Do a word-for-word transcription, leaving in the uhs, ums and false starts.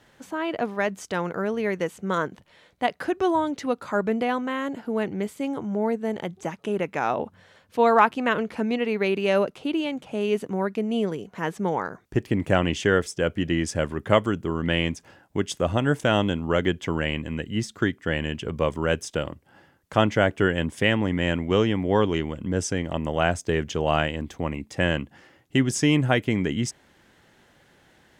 Side of Redstone earlier this month that could belong to a Carbondale man who went missing more than a decade ago. For Rocky Mountain Community Radio, K D N K's Morgan Neely has more. Pitkin County Sheriff's deputies have recovered the remains, which the hunter found in rugged terrain in the East Creek drainage above Redstone. Contractor and family man William Worley went missing on the last day of July in twenty ten. He was seen hiking the east